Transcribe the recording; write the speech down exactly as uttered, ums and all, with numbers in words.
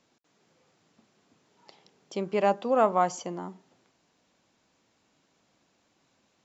температура васина